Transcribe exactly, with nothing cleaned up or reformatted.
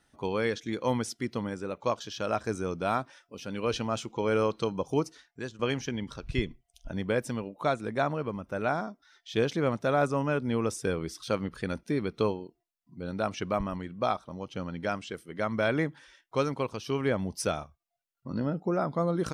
קורה, יש לי עומס פתאום איזה לקוח ששלח איזה הודעה, או שאני רואה שמשהו קורה לא טוב בחוץ, ויש דברים שנמחקים. אני בעצם מרוכז לגמרי במטלה שיש לי, והמטלה הזו אומרת ניהול הסרוויס. עכשיו מבחינתי, בתור בן אדם שבא מהמטבח, למרות שהיום אני גם שף וגם בעלים, קודם כל חשוב לי המוצר. אני אומר כולם, קודם כל לי